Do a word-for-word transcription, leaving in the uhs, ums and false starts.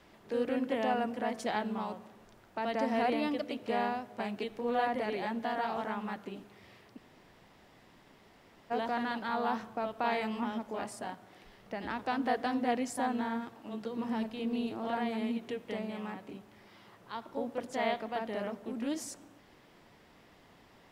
turun ke dalam kerajaan maut. Pada hari yang ketiga, bangkit pula dari antara orang mati. Kanan Allah Bapa yang Maha Kuasa, dan akan datang dari sana untuk menghakimi orang yang hidup dan yang mati. Aku percaya kepada Roh Kudus,